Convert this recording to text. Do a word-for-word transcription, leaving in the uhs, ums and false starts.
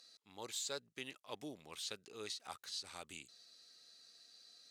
مُرثد بن ابو مُرثد ٲسۍ اکھ صحابی